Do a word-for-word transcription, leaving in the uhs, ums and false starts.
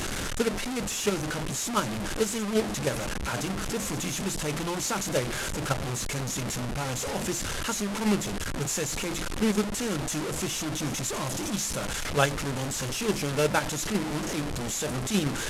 that appeared to show the couple smiling as they walked together, adding the footage was taken on Saturday. The couple's Kensington Palace office hasn't commented, but says Kate will return to official duties after Easter, likely once her children go back to school on April seventeenth.